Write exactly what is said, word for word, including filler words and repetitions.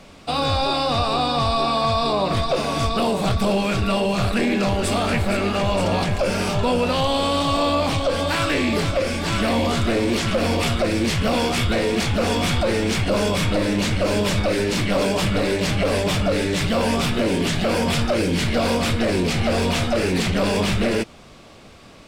لو فتو لو علي لو صايف لو مولا علي لو علي لو علي لو علي لو علي لو علي لو علي لو علي لو علي لو علي لو علي لو علي لو علي لو علي